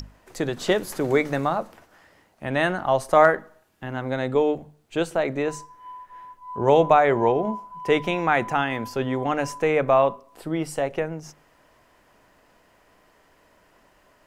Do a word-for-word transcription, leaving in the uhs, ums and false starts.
to the chips to wake them up. And then I'll start, and I'm gonna go just like this, row by row, taking my time. So you wanna stay about three seconds.